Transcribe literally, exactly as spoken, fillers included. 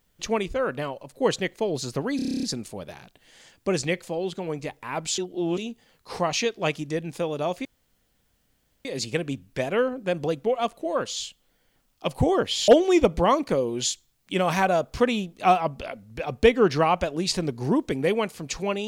twenty-third. Now, of course, Nick Foles is the reason for that. But is Nick Foles going to absolutely crush it like he did in Philadelphia? Is he going to be better than Blake Bortles? Of course. Of course. Only the Broncos, you know, had a pretty, uh, a, a bigger drop, at least in the grouping. They went from twenty